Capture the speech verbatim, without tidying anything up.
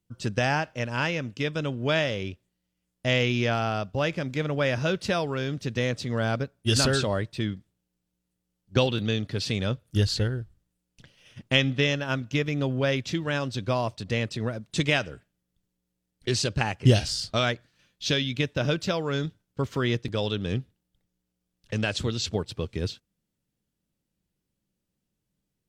to that, and I am giving away a uh, Blake. I'm giving away a hotel room to Dancing Rabbit. Yes, no, sir. I'm sorry, to Golden Moon Casino. Yes, sir. And then I'm giving away two rounds of golf to Dancing Rabbit together. It's a package. Yes. All right. So you get the hotel room for free at the Golden Moon, and that's where the sports book is.